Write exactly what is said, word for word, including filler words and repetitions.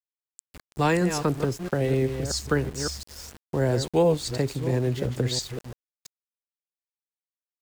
Lions hunt their prey with sprints, whereas wolves take advantage of their speed.